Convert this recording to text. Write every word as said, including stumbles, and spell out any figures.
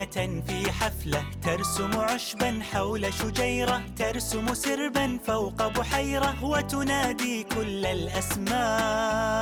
في حفلة ترسم عشبا حول شجيرة، ترسم سربا فوق بحيرة، وتنادي كل الأسماء.